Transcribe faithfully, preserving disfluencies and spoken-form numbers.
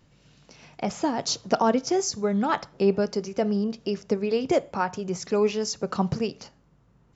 As such, the auditors were not able to determine if the related party disclosures were complete.